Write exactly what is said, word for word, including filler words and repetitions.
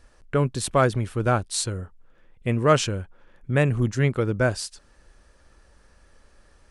Don't despise me for that, sir. In Russia, men who drink are the best.